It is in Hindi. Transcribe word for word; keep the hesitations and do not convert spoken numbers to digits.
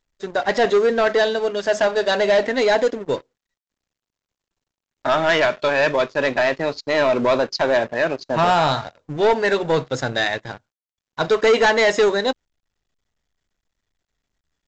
सुनता। अच्छा, जुबिन नौटियाल ने वो नुसरत साहब के गाने गाए थे ना, याद है तुमको? हाँ हाँ याद तो है, बहुत सारे गाए थे उसने और बहुत अच्छा गाया था यार उसने। हाँ तो। वो मेरे को बहुत पसंद आया था। अब तो कई गाने ऐसे हो गए ना